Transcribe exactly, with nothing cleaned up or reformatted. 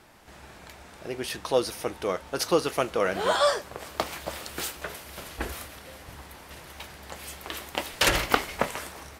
I think we should close the front door. Let's close the front door, Andrew.